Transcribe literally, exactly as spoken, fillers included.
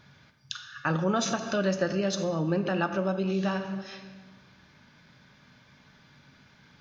Algunos factores de riesgo aumentan la probabilidad